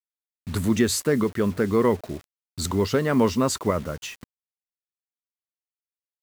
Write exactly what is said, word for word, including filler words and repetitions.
dwudziestego piątego roku. Zgłoszenia można składać